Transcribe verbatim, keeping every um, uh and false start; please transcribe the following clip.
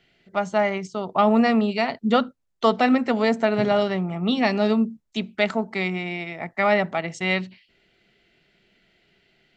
pasa eso a una amiga, yo totalmente voy a estar del lado de mi amiga, no de un tipejo que acaba de aparecer